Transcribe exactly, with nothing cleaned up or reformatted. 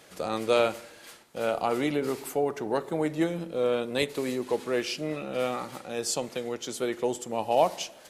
And uh, uh, I really look forward to working with you. Uh, NATO E U cooperation uh, is something which is very close to my heart.